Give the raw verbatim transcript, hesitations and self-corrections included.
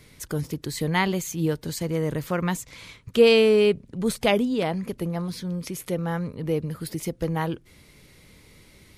constitucionales y otra serie de reformas que buscarían que tengamos un sistema de justicia penal